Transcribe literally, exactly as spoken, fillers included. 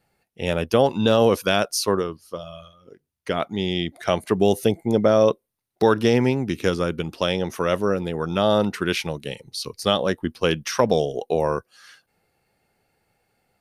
And I don't know if that sort of uh, got me comfortable thinking about board gaming, because I'd been playing them forever and they were non-traditional games. So it's not like we played Trouble or